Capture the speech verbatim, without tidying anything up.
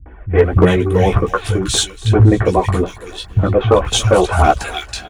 in a grey Norfolk suit with knickerbockers and a soft felt hat.